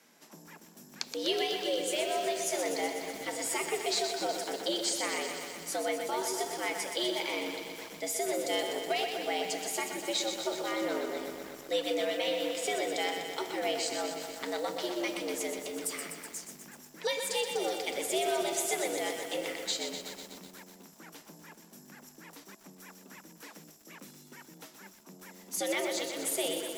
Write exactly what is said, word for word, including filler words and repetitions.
The U A V Zero Lift cylinder has a sacrificial cut on each side, so when force is applied to either end, the cylinder will break away to the sacrificial cut line only, leaving the remaining cylinder operational and the locking mechanism intact. Let's take a look at the Zero Lift cylinder in action. So now, as you can see,